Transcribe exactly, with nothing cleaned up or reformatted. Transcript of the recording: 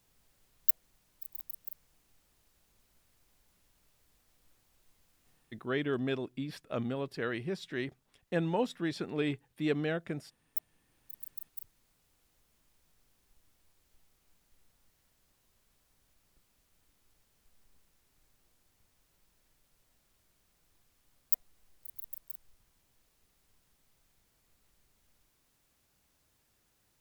The Greater Middle East, a Military History, and most recently, The American